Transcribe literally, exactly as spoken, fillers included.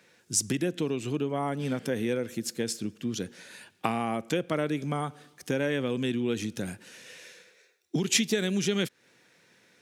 Zbyde to rozhodování na té hierarchické struktuře. A to je paradigma, které je velmi důležité. Určitě nemůžeme